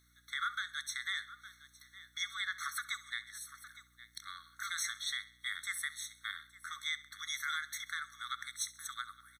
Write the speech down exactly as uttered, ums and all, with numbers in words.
대만 반도체는 미국에는 다섯 개 공장이 있어요. 다섯 개 공장이 있어요. 티에스엠씨, 예, 티에스엠씨. 예. 거기에 돈이 들어가는 투입하는 규모가 백십조가 넘어요.